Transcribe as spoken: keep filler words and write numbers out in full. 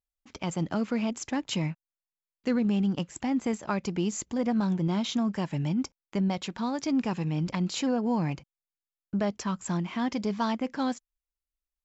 as an overhead structure. The remaining expenses are to be split among the national government, the metropolitan government and Chua Ward. But talks on how to divide the cost